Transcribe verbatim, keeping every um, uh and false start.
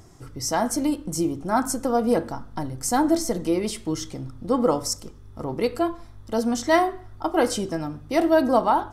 Писателей девятнадцатого века. Александр Сергеевич Пушкин. Дубровский. Рубрика «Размышляем о прочитанном». Первая глава